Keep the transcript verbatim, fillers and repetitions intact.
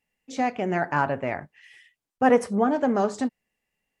check and they're out of there. But it's one of the most important